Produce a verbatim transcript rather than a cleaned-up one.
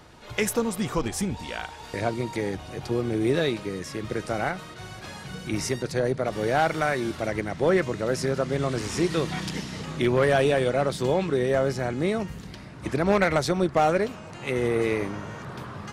Esto nos dijo de Cintia. Es alguien que estuvo en mi vida y que siempre estará. Y siempre estoy ahí para apoyarla y para que me apoye, porque a veces yo también lo necesito. Y voy ahí a llorar a su hombro y ella a veces al mío. Y tenemos una relación muy padre. Eh,